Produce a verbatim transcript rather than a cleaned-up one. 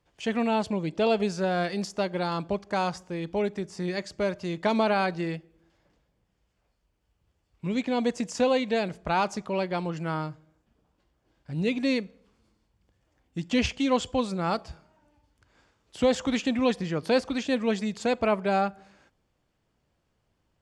Všechno nás mluví televize, Instagram, podcasty, politici, experti, kamarádi. Mluví k nám věci celý den, v práci kolega možná. A někdy je těžký rozpoznat, co je skutečně důležité, že jo? Co je skutečně důležité, co je pravda.